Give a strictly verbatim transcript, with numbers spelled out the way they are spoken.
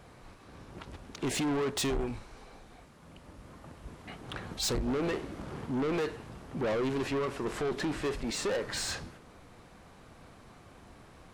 if you were to say limit, limit, well, even if you went for the full two fifty-six,